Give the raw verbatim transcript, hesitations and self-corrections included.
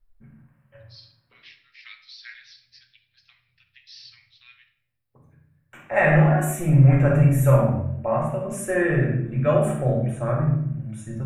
É, não é assim muita atenção. Basta você ligar os pontos, sabe? Não precisa